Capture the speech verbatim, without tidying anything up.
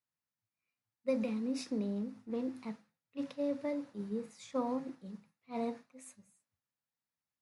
The Danish name, when applicable, is shown in parentheses.